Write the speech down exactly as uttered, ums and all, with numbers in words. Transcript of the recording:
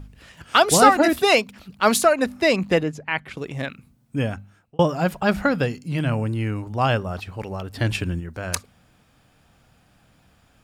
I'm well, starting heard... to think. I'm starting to think that it's actually him. Yeah. Well, I've I've heard that, you know, when you lie a lot, you hold a lot of tension in your back.